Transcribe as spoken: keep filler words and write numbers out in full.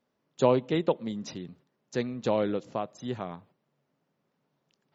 在基督面前，正在律法之下。